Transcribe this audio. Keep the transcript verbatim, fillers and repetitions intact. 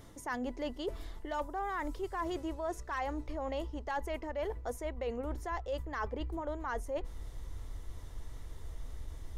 सांगितले की लॉकडाऊन आणखी काही दिवस कायम ठेवणे हिताचे ठरेल असे बेंगळूरचा एक नागरिक म्हणून माझे